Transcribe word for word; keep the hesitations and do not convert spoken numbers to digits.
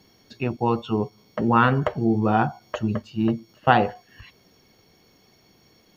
equal to one over twenty-five.